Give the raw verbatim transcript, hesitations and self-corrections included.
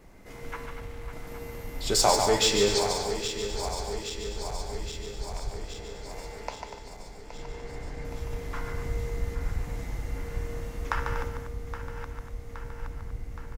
It's just how big she is.